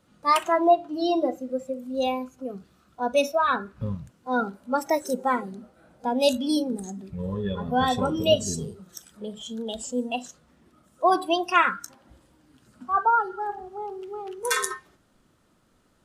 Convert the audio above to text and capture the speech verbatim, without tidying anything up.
Tá essa neblina, se você vier assim, ó. Ó, pessoal. Hum. Ó, mostra aqui, pai. Tá neblinado. Olha lá, agora pessoal, vamos mexer. Mexer, mexer, mexer. Udi, vem cá. Tá bom, vamos, vamos, vamos, vamos.